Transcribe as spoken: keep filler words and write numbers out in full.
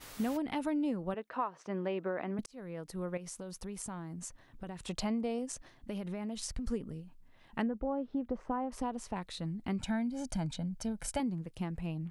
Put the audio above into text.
No one ever knew what it cost in labor and material to erase those three signs, but after ten days they had vanished completely, and the boy heaved a sigh of satisfaction and turned his attention to extending the campaign.